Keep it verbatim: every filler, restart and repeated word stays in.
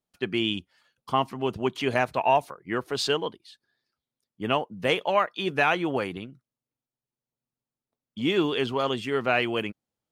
to be comfortable with what you have to offer, your facilities. You know, they are evaluating you as well as you're evaluating